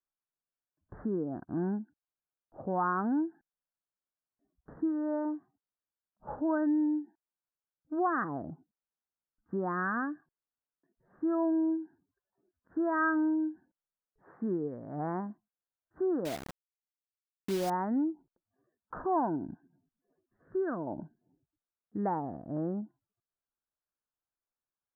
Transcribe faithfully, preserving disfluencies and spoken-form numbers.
挺、黄、贴、婚、外、夹、胸、江、雪、借、悬、空、秀、垒。